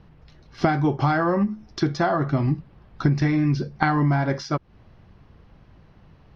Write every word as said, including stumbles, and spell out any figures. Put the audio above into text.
Fagopyrum tataricum contains aromatic substances.